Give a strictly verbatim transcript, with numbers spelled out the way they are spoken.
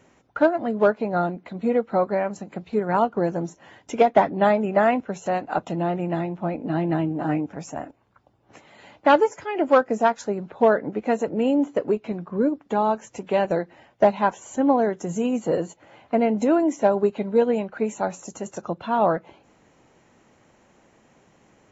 currently working on computer programs and computer algorithms to get that ninety-nine percent up to ninety-nine point nine nine nine percent. Now, this kind of work is actually important because it means that we can group dogs together that have similar diseases, and in doing so, we can really increase our statistical power.